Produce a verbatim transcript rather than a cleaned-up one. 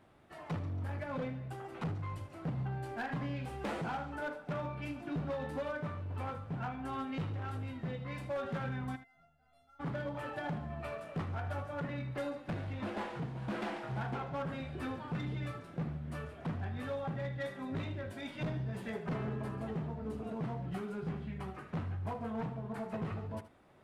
Nagawin. Andy, I'm not talking to no God, because I'm not down in the deep ocean and when underwater, I don't need to fishing. I don't need to fishing. And you know what they say to me, the fishing? They say, you the sushi.